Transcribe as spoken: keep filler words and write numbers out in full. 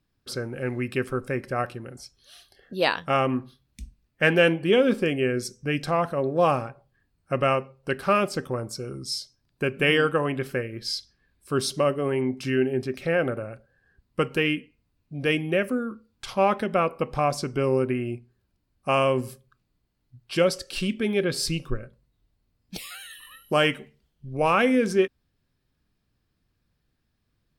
and, and we give her fake documents. Yeah. Um, and then the other thing is they talk a lot about the consequences that they are going to face for smuggling June into Canada, but they they never talk about the possibility of just keeping it a secret. Like, why is it